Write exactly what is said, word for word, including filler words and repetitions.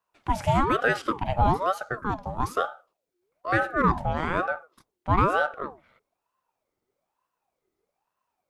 Mas que realmente é super perigoso nessa pergunta com você. Mesmo por outro lado, por exemplo,